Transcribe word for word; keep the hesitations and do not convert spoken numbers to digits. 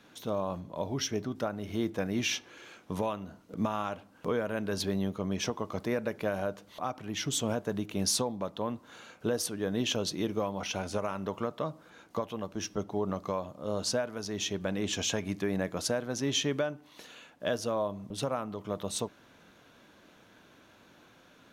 A, a húsvét utáni héten is van már olyan rendezvényünk, ami sokakat érdekelhet. április huszonhetedikén szombaton lesz ugyanis az Irgalmasság zarándoklata, katonapüspök úrnak a szervezésében és a segítőinek a szervezésében. Ez a zarándoklat a szok